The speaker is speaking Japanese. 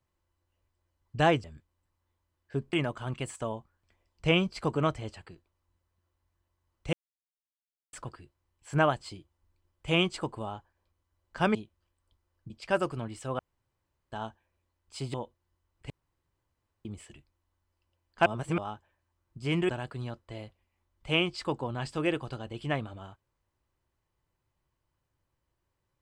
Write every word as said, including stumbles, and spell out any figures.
大善、福利の完結と天一国の定着。天一国、すなわち天一国は神一家族の理想があった地上を意味する。神は人類の堕落によって天一国を成し遂げることができないまま